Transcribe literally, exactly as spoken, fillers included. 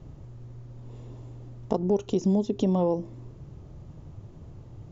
подборки из музыки мэвл